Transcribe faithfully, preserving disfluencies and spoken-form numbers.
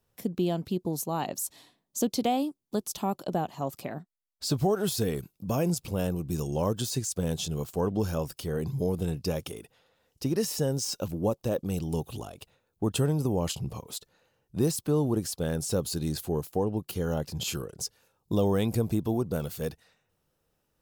could be on people's lives. So today, let's talk about healthcare. Supporters say Biden's plan would be the largest expansion of affordable healthcare in more than a decade. To get a sense of what that may look like, we're turning to the Washington Post. This bill would expand subsidies for Affordable Care Act insurance. Lower-income people would benefit.